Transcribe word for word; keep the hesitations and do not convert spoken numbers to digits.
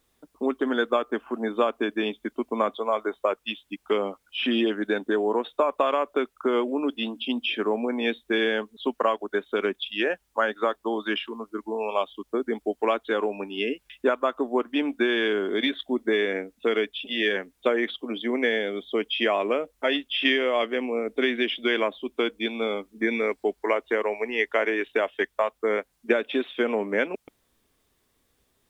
ultimele date furnizate de Institutul Național de Statistică și, evident, Eurostat arată că unul din cinci români este sub pragul de sărăcie, mai exact douăzeci și unu virgulă unu la sută din populația României. Iar dacă vorbim de riscul de sărăcie sau excluziune socială, aici avem treizeci și doi la sută din, din populația României care este afectată de acest fenomen.